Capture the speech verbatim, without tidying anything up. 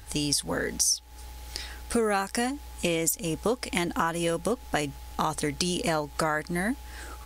these words. Puraka is a book and audiobook by author D L Gardner,